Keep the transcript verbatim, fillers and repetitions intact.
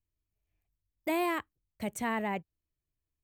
ɗaya ka tara